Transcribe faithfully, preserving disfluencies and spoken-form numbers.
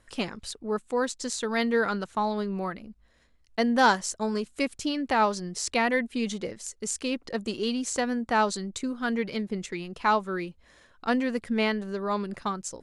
camps were forced to surrender on the following morning, and thus only fifteen thousand scattered fugitives escaped of the eighty-seven thousand two hundred infantry and cavalry under the command of the Roman consul.